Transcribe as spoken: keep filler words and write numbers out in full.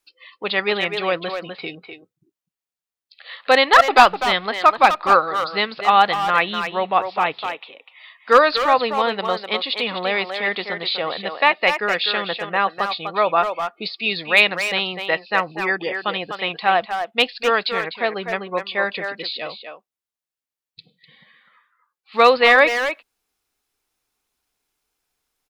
which I really, which I really enjoyed, enjoyed listening, listening to. to. But enough, but enough about, about Zim. Let's talk Let's about Gur, Zim's odd and naive, naive robot, robot sidekick. sidekick. Gur is probably one of the most interesting and hilarious characters on the show, and the fact that Gur is shown as a malfunctioning robot who spews random sayings that sound weird yet funny at the same time makes Gur into an incredibly memorable character for this show. Rose Eric